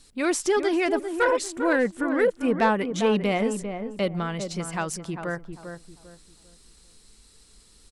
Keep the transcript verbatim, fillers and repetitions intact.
You're still You're to hear still the, to hear first the first word from Ruthie about it, Jabez, admonished his housekeeper.